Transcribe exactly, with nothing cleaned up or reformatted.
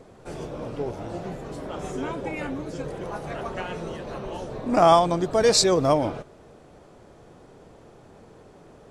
Não tem anúncio até quando... Não, não me pareceu, não.